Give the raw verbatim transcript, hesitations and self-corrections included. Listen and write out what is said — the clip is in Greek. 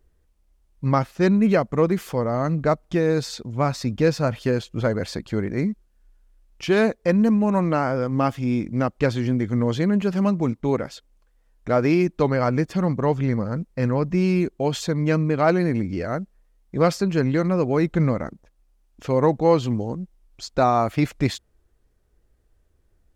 μαθαίνει για πρώτη φορά κάποιες βασικές αρχές του cybersecurity και δεν είναι μόνο να μάθει να πιάσει την γνώση, είναι και θέμα κουλτούρας. Δηλαδή το μεγαλύτερο πρόβλημα είναι ότι ως σε μια μεγάλη ηλικία είμαστε και λίγο, να το πω, ignorant. Θωρώ κόσμο στα πενήντα